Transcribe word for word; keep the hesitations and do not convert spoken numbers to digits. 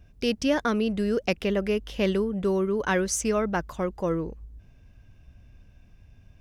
তেতিয়া আমি দুয়ো একেলগে খেলোঁ দৌৰোঁ আৰু চিঞৰ বাখৰ কৰোঁ।